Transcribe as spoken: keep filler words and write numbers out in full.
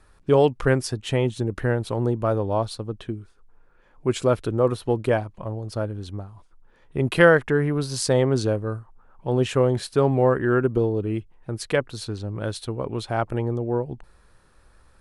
The old prince had changed in appearance only by the loss of a tooth, which left a noticeable gap on one side of his mouth. In character he was the same as ever, only showing still more irritability and skepticism as to what was happening in the world.